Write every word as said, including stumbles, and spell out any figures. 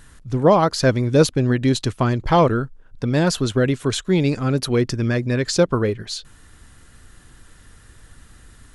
The rocks having thus been reduced to fine powder, the mass was ready for screening on its way to the magnetic separators.